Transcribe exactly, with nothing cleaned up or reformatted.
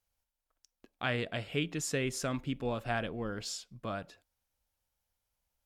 I I hate to say some people have had it worse, but